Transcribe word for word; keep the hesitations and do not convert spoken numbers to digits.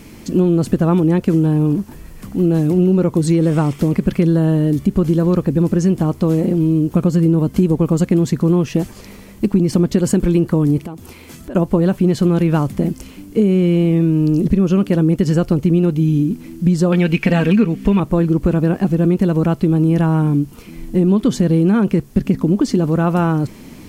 non aspettavamo neanche un, un, un numero così elevato, anche perché il, il tipo di lavoro che abbiamo presentato è un, qualcosa di innovativo, qualcosa che non si conosce, e quindi insomma c'era sempre l'incognita. Però poi alla fine sono arrivate, e il primo giorno chiaramente c'è stato un attimino di bisogno di creare il gruppo, ma poi il gruppo era ver- ha veramente lavorato in maniera eh, molto serena, anche perché comunque si lavorava